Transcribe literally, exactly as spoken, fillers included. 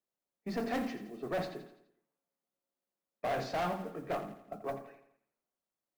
His attention was arrested by a sound that began abruptly.